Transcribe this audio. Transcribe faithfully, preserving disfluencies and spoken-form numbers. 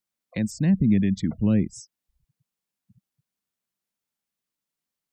and snapping it into place.